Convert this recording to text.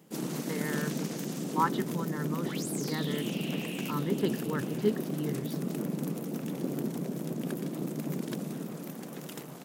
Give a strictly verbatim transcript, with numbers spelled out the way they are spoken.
they're logical and their emotions together. Um, it takes work. It takes years.